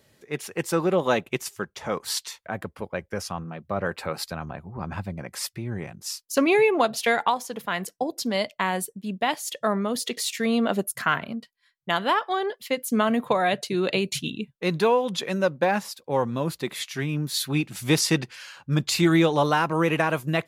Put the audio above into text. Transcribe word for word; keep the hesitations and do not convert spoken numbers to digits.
It's it's a little like it's for toast. I could put like this on my butter toast and I'm like, ooh, I'm having an experience. So Merriam-Webster also defines ultimate as the best or most extreme of its kind. Now that one fits Manukora to a T. Indulge in the best or most extreme, sweet, viscid material elaborated out of nectar